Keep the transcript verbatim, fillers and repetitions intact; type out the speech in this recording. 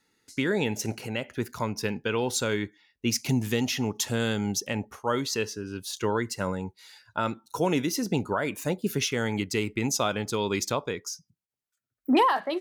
experience and connect with content, but also these conventional terms and processes of storytelling. Um, Courtney, this has been great. Thank you for sharing your deep insight into all these topics. Yeah, thank